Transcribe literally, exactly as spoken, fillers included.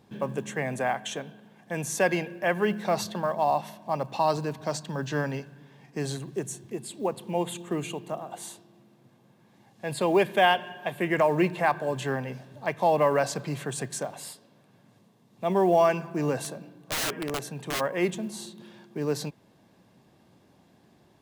of the transaction. And setting every customer off on a positive customer journey is it's, it's what's most crucial to us. And so with that, I figured I'll recap our journey. I call it our recipe for success. Number one, we listen. We listen to our agents. We listen